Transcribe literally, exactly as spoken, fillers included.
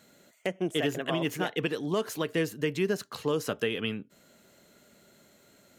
it is. I mean, all, it's yeah. not, but it looks like there's. They do this close up. They, I mean,